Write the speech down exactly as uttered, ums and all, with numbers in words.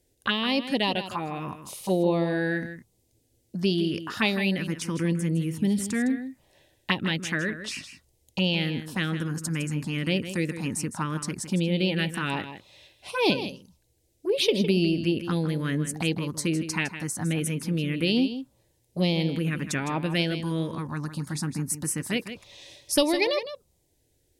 I put out a call for the hiring of a children's and youth minister at my church and found the most amazing candidate through the Pantsuit Politics community. And I thought, hey, we shouldn't be the only ones able to tap this amazing community when we have a job available or we're looking for something specific. So we're going to